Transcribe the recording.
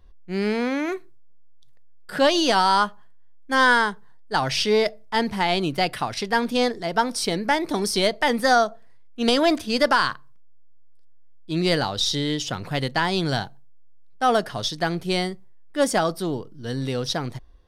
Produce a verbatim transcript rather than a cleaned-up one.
嗯，可以啊。那老师安排你在考试当天来帮全班同学伴奏，你没问题的吧？音乐老师爽快地答应了。到了考试当天，各小组轮流上台。